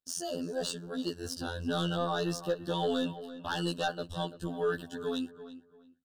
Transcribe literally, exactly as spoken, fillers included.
Say, maybe I should read it this time. No, no, I just kept going. Finally got the pump to work after going